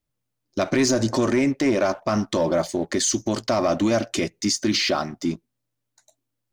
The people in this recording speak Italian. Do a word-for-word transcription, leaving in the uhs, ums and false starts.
La presa di corrente era a pantografo che supportava due archetti striscianti.